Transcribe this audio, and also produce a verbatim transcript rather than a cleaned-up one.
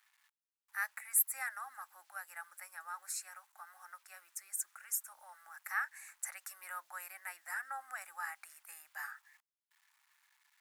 Akristiano makũngũagĩra mũthenya wa gũciarwo kwa mũhonokia witũ Yesu Kristo o mwaka tarĩki mĩrongo ĩrĩ na ithano mweri wa Dithemba.